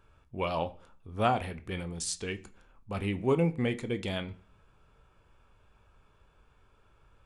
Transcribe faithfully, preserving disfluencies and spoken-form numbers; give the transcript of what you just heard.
Well, that had been a mistake, but he wouldn't make it again.